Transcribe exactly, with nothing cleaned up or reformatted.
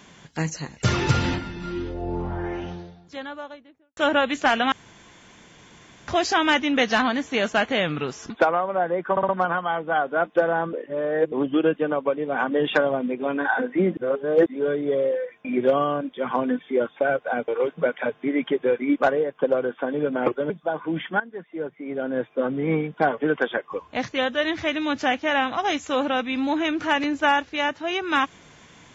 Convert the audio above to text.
قطر. جناب آقای دکتر سهرابی سلام، خوش آمدین به جهان سیاست امروز. سلام علیکم، من هم عرض ادب دارم حضور جناب عالی و همه شنوندگان عزیز. رادیوی ایران جهان سیاست، ابراز و تدبیری که دارید برای اطلاع رسانی به مردم و هوشمند سیاسی ایران اسلامی تقدیر و تشکر. اختیار دارین، خیلی متشکرم. آقای سهرابی، مهمترین ظرفیت‌های